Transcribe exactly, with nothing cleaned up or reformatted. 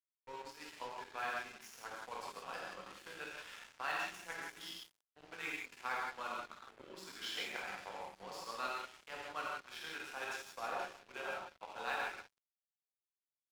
um sich auf den beiden Dienstag vorzubereiten. Und ich finde, mein Dienstag ist nicht unbedingt ein Tag, wo man große Geschenke einkaufen muss, sondern eher, wo man eine schöne Zeit zu zweit oder auch alleine